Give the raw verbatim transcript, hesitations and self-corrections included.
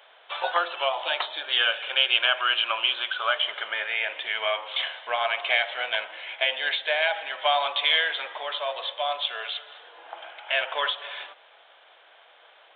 Well, first of all, thanks to the uh, Canadian Aboriginal Music Selection Committee and to uh, Ron and Catherine and, and your staff and your volunteers and, of course, all the sponsors. And, of course,